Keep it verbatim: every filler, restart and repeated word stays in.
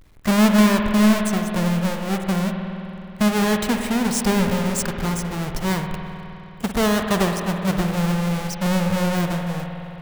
However, appearances that I have with her, and there are too few to stand the risk of possible attack. If there are others of the